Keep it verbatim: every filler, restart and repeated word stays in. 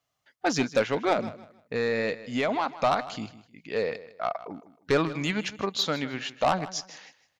Mas ele tá jogando. É, e é um ataque, é, a, pelo nível de produção e nível de targets,